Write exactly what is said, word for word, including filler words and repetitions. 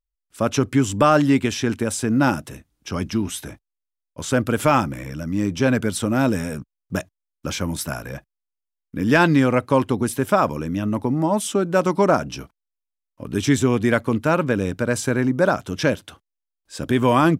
Faccio più sbagli che scelte assennate, cioè giuste. Ho sempre fame e la mia igiene personale, beh, lasciamo stare. Eh. Negli anni ho raccolto queste favole, mi hanno commosso e dato coraggio. Ho deciso di raccontarvele per essere liberato, certo. Sapevo anche